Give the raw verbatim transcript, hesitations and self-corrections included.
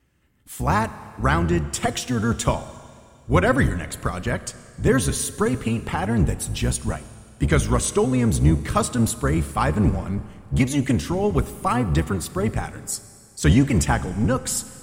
Flat, rounded, textured, or tall. Whatever your next project, there's a spray paint pattern that's just right. Because Rust-Oleum's new Custom Spray five in one gives you control with five different spray patterns. So you can tackle nooks,